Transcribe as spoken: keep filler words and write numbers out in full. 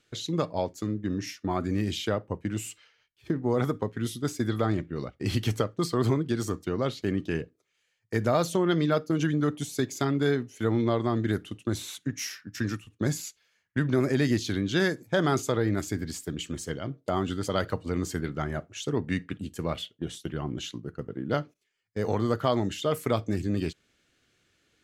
Aslında altın, gümüş, madeni eşya, papirüs gibi, bu arada papirüsü de sedirden yapıyorlar. İlk etapta, sonra da onu geri satıyorlar Şenike'ye. E daha sonra milattan önce bin dört yüz seksende Firavunlardan biri Tutmes üç, üçüncü Tutmes Lübnan'ı ele geçirince hemen sarayına sedir istemiş mesela. Daha önce de saray kapılarını sedirden yapmışlar. O büyük bir itibar gösteriyor anlaşıldığı kadarıyla. E orada da kalmamışlar, Fırat Nehri'ni geç.